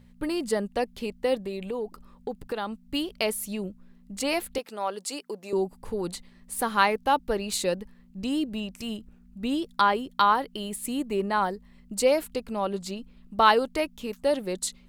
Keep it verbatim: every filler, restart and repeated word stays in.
ਆਪਣੇ ਜਨਤਕ ਖੇਤਰ ਦੇ ਲੋਕ ਉਪਕ੍ਰਮ ਪੀ ਐੱਸ ਯੂ, ਜੈਵ ਟੈਕਨੋਲੋਜੀ ਉਦਯੋਗ ਖੋਜ ਸਹਾਇਤਾ ਪਰਿਸ਼ਦ D B T B I R A ਸੀ ਦੇ ਨਾਲ ਜੈਵ ਟੈਕਨੋਲੋਜੀ ਬਾਇਓਟੈਕ ਖੇਤਰ ਵਿੱਚ